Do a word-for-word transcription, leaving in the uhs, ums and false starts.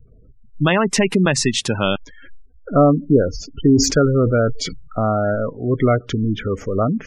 May I take a message to her? Um, yes, please tell her that I would like to meet her for lunch